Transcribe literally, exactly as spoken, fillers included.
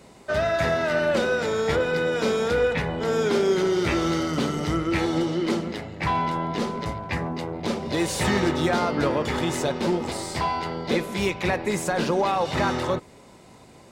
Déçu, le diable reprit sa course et fit éclater sa joie aux quatre